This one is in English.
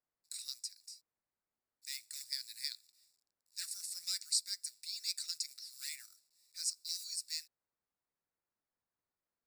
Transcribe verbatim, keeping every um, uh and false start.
content. They go hand in hand. Therefore, from my perspective, being a content creator has always been